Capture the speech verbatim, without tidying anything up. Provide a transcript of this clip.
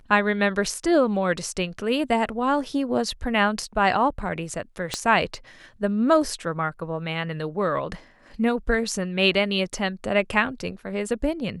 I remember still more distinctly that while he was pronounced by all parties at first sight the most remarkable man in the world, no person made any attempt at accounting for his opinion.